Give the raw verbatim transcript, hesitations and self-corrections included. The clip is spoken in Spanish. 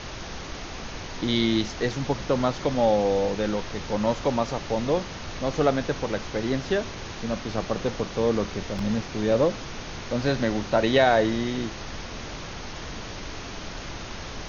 y es un poquito más como de lo que conozco más a fondo, no solamente por la experiencia, sino pues aparte por todo lo que también he estudiado. Entonces me gustaría ahí